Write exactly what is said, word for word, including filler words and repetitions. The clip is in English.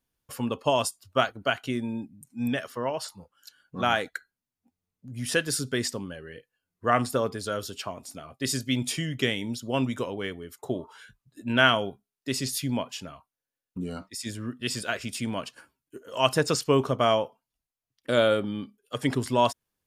from the past back back in net for Arsenal. Right. Like, you said this is based on merit. Ramsdale deserves a chance now. This has been two games. One we got away with. Cool. Now, this is too much now. Yeah. This is this is actually too much. Arteta spoke about, um, I think it was last